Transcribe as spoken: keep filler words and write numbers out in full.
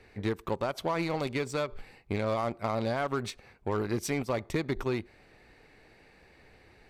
difficult. That's why he only gives up, you know, on, on average, or it seems like typically